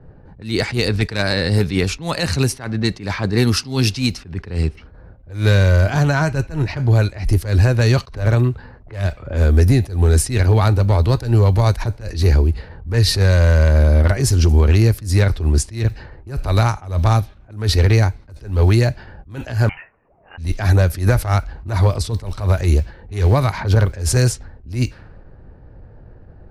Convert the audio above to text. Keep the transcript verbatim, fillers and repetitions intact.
لإحياء الذكرى هذه. شنو آخر الاستعدادات إلى حد الآن وشنو جديد في الذكرى هذه؟ احنا عادة نحب هالاحتفال هذا يقترن كمدينة المنستير، هو عندها بعد وطني وبعد حتى جهوي، باش رئيس الجمهورية في زيارته المستير يطلع على بعض المشاريع التنموية من أهم اللي احنا في دفعة نحو السلطة القضائية، هي وضع حجر الأساس ل